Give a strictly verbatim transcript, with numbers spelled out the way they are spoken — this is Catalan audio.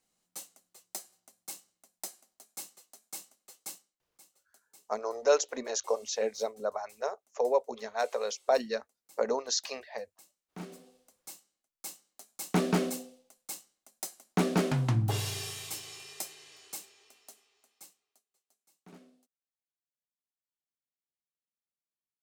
En un dels primers concerts amb la banda fou apunyalat a l'espatlla per un skinhead.